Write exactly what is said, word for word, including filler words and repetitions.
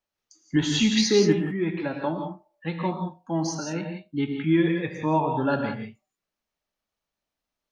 Le succès le plus éclatant récompenserait les pieux efforts de l'abbé.